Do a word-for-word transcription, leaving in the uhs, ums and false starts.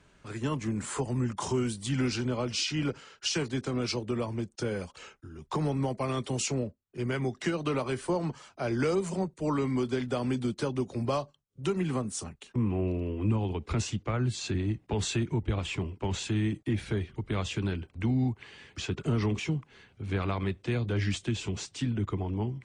Rien d'une formule creuse, dit le général Schill, chef d'état-major de l'armée de terre. Le commandement par l'intention est même au cœur de la réforme à l'œuvre pour le modèle d'armée de terre de combat deux mille vingt-cinq. Mon ordre principal, c'est penser opération, penser effet opérationnel. D'où cette injonction vers l'armée de terre d'ajuster son style de commandement